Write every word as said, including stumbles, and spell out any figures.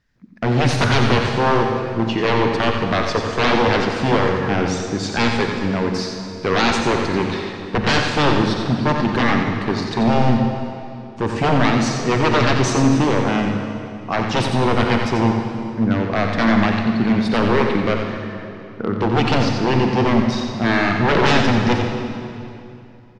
And yes, to have that flow, which you all talked about. So Friday has a feel, it has this affect, you know, it's the last work to do. But that feel was completely gone, because to me, for a few months, everybody had the same feel, and I just knew that I had to, you know, uh, turn on my computer and start working, but the weekends really didn't, uh, went in a different